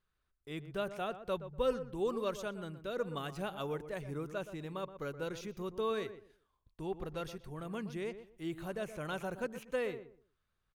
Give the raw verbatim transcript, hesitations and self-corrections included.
एकदाचा तब्बल दोन वर्षांनंतर माझ्या आवडत्या हिरोचा सिनेमा प्रदर्शित होतोय. तो प्रदर्शित होणं म्हणजे एखाद्या सणासारखं दिसतंय.